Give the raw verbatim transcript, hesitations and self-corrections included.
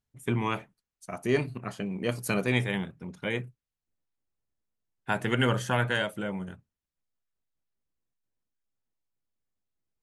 فيلم واحد ساعتين عشان ياخد سنتين يتعمل، انت متخيل؟ هعتبرني برشح لك اي افلام يعني.